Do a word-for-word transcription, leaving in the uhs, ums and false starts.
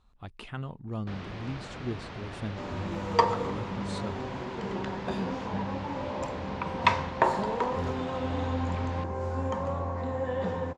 I cannot run the least risk of offending anyone, so...